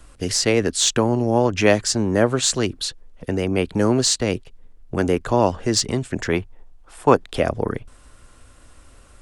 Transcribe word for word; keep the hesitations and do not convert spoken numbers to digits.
They say that Stonewall Jackson never sleeps, and they make no mistake when they call his infantry foot cavalry.